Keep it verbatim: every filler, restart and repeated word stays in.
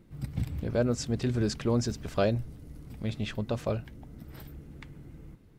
Wir werden uns mit Hilfe des Klons jetzt befreien, wenn ich nicht runterfall.